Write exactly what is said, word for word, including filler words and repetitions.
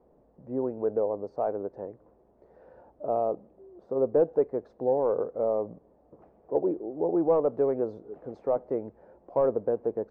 viewing window on the side of the tank. Uh, so the Benthic Explorer, uh, what we what we wound up doing is constructing part of the Benthic